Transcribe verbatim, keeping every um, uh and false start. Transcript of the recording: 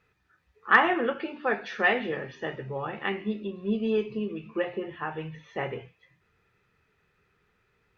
"I am looking for treasure," said the boy, and he immediately regretted having said it.